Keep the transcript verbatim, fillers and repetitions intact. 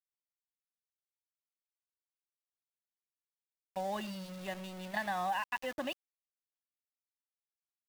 Oi, a menina não. Ah, eu também